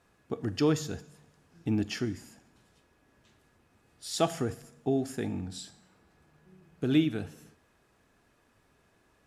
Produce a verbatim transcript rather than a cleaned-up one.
but rejoiceth in the truth, suffereth all things, believeth,